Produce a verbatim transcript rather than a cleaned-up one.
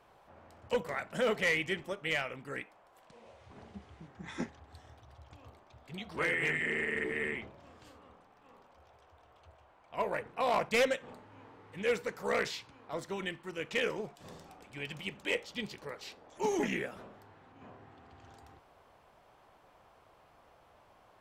Oh crap, okay, he didn't flip me out, I'm great. Can you grab him? Alright, oh damn it! And there's the Crush! I was going in for the kill, but you had to be a bitch, didn't you, Crush? Ooh yeah!